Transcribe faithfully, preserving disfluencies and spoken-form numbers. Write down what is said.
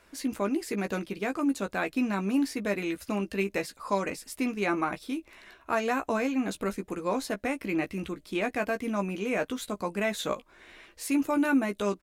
συμφωνήσει με τον Κυριάκο Μητσοτάκη να μην συμπεριληφθούν τρίτες χώρες στην διαμάχη, αλλά ο Έλληνας Πρωθυπουργός επέκρινε την Τουρκία κατά την ομιλία του στο Κογκρέσο. Σύμφωνα με το